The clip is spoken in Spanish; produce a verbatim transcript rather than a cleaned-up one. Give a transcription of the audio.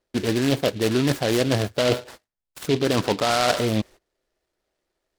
de lunes a, de lunes a viernes estás súper enfocada en